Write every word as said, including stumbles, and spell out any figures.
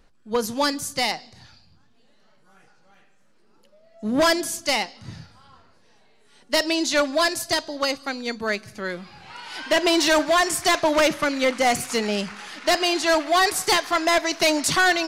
was one step. One step. That means you're one step away from your breakthrough. That means you're one step away from your destiny. That means you're one step from everything turning